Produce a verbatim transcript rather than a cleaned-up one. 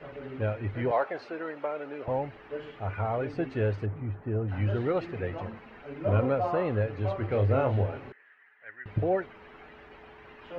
Now, if you are considering buying a new home, I highly suggest that you still use a real estate agent. And I'm not saying that just because I'm one. A report